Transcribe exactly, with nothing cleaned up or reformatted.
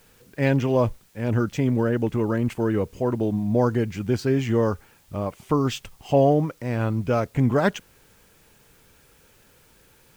Angela and her team were able to arrange for you a portable mortgage. This is your uh, first home, and uh, congrats.